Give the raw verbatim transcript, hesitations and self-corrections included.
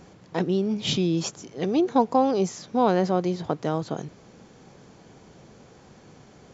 I mean she's I mean Hong-Kong is more or less all these hotels [what]